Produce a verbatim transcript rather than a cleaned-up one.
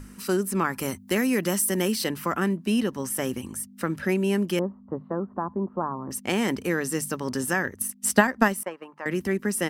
Foods Market. They're your destination for unbeatable savings, from premium gifts to show-stopping flowers and irresistible desserts. Start by saving thirty-three percent